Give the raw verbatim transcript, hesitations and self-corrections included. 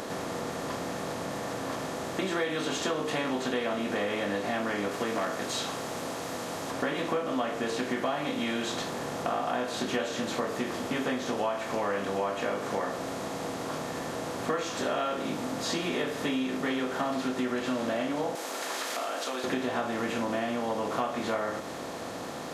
These radios are still obtainable today on eBay and at ham radio flea markets. For any equipment like this, if you're buying it used, uh, I have suggestions for a few, few things to watch for and to watch out for. First, uh, see if the radio comes with the original manual. Uh, it's always good to have the original manual, although copies are